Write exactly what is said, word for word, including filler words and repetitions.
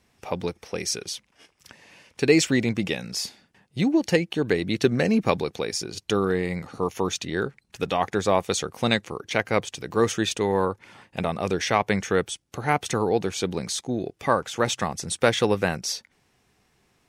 public places. Today's reading begins. You will take your baby to many public places during her first year, to the doctor's office or clinic for her checkups, to the grocery store, and on other shopping trips, perhaps to her older siblings' school, parks, restaurants, and special events.